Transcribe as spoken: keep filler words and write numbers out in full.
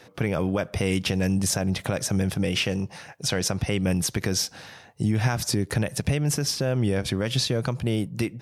putting up a web page and then deciding to collect some information, sorry, some payments, because you have to connect a payment system, you have to register your company. Did